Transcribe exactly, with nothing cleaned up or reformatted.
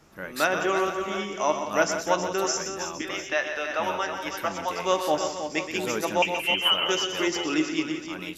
Majority of respondents believe that the government is responsible for making Singapore a prosperous place to live in.